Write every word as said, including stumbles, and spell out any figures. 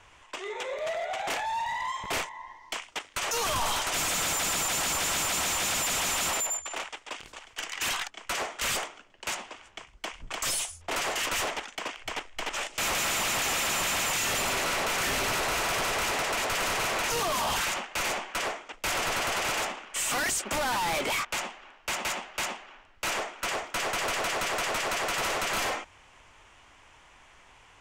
First blood.